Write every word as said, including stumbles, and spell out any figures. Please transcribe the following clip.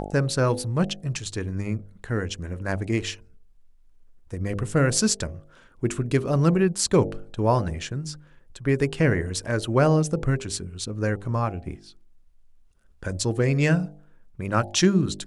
themselves much interested in the encouragement of navigation. They may prefer a system which would give unlimited scope to all nations to be the carriers as well as the purchasers of their commodities. Pennsylvania may not choose to